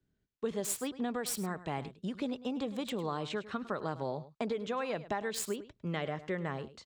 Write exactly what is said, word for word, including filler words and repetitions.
With a Sleep Number smart bed, you can individualize your comfort level and enjoy a better sleep night after night.